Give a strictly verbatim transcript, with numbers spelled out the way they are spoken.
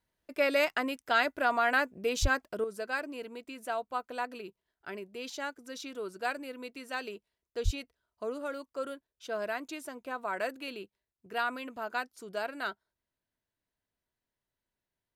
केले आनी कांय प्रमाणांत देशांत रोजगार निर्मिती जावपाक लागली आनी देशांक जशी रोजगार निर्मिती जाली तशींत हळू हळू करून शहरांची संख्या वाडत गेली ग्रामीण भागांत सुदारणा